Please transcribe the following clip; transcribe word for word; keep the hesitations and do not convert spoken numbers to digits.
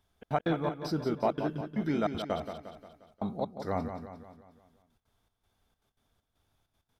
teilweise bewaldete Hügellandschaft am Ortsrand.